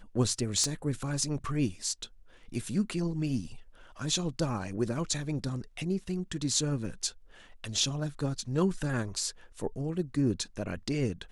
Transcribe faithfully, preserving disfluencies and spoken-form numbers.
was their sacrificing priest. If you kill me, I shall die without having done anything to deserve it, and shall have got no thanks for all the good that I did